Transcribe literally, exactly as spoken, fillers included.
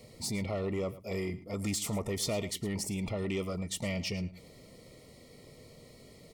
It's the entirety of a, at least from what they've said, experienced the entirety of an expansion.